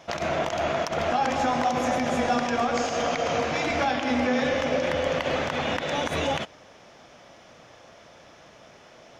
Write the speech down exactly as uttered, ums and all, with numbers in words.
Tarih Şam'dan sizi selamlıyor. Beni kalbinde